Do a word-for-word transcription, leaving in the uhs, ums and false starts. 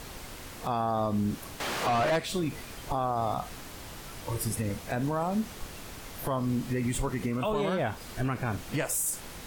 Um, uh, actually, uh, what's his name? Emran from they used to work at Game Informer. Oh yeah, yeah. Emran Khan. Yes.